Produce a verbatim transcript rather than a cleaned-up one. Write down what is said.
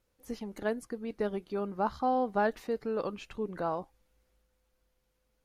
sich im Grenzgebiet der Region Wachau, Waldviertel und Strudengau.